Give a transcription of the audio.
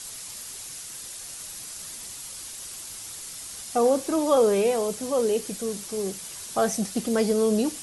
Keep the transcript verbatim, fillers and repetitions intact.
É outro rolê, é outro rolê que tu, tu fala assim, tu fica imaginando mil